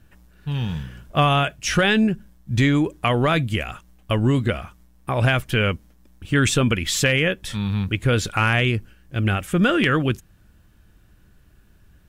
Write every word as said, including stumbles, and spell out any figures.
Hmm. Uh, Tren du Aragua. Aruga. I'll have to hear somebody say it mm-hmm. because I am not familiar with